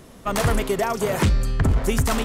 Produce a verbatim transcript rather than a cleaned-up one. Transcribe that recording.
I'll never make it out, yeah. Please tell me